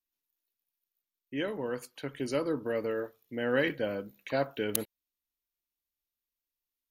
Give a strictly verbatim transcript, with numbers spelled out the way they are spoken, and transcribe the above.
Eoworth took his other brother Meredydd captive and